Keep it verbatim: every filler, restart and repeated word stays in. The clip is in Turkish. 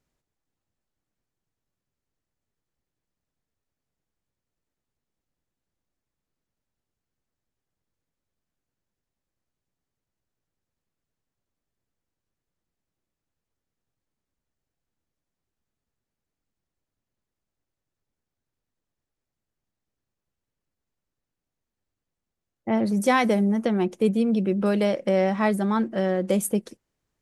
E, rica ederim, ne demek? Dediğim gibi böyle e, her zaman e, destek